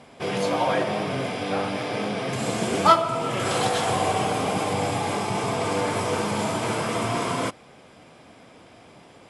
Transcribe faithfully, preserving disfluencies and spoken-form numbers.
稍微好。